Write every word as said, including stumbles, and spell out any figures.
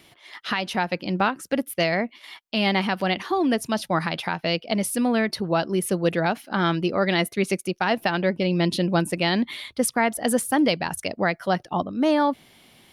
high traffic inbox, but it's there. And I have one at home that's much more high traffic and is similar to what Lisa Woodruff, um, the Organized three sixty-five founder, getting mentioned once again, describes as a Sunday basket, where I collect all the mail